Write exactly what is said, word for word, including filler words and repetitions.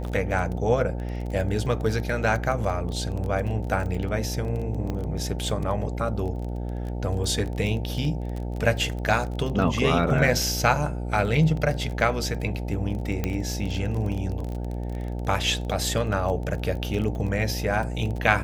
pegar agora é a mesma coisa que andar a cavalo. Você não vai montar nele, vai ser um, um excepcional montador. Então você tem que praticar todo não, dia claro, e começar, é. além de praticar, você tem que ter um interesse genuíno, passional, para que aquilo comece a encarnar